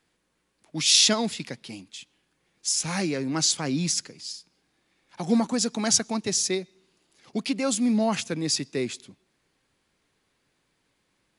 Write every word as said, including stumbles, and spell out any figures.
O chão fica quente. Saia umas faíscas. Alguma coisa começa a acontecer. O que Deus me mostra nesse texto?